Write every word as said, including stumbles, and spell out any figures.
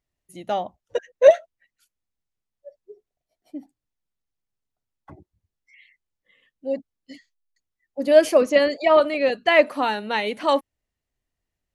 急到我我觉得首先要那个贷款买一套